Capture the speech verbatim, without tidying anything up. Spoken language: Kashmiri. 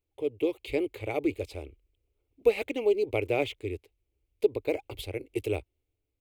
کھۄتہٕ دۄہ کھین خرابٕے گژھان۔ بہٕ ہیٚکہٕ نہٕ وۄنۍ یہِ برداشت کٔرتھ تہٕ بہٕ کرٕ افسرن اطلاع۔